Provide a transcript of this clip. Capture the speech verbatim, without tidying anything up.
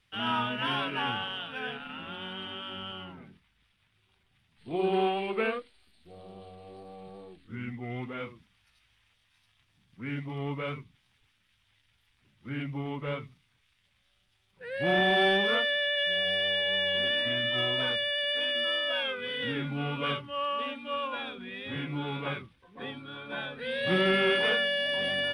Move it, we move it, we move it, we move it, move it, we move it, we move it, we move it, we move it, we move it.